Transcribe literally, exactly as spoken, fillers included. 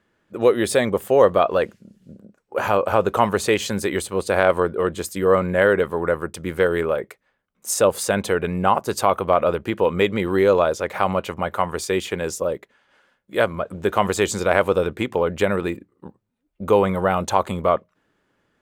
what you were saying before about like how how the conversations that you're supposed to have, or or just your own narrative or whatever, to be very like self-centered and not to talk about other people. It made me realize like how much of my conversation is like, yeah, my, the conversations that I have with other people are generally going around talking about